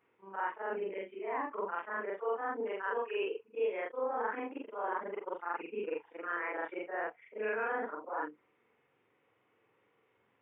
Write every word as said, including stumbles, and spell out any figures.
bastante intensidad, con bastantes cosas, de modo que llegue a toda la gente y toda la gente pues participe semana en las fiestas en honor de San Juan.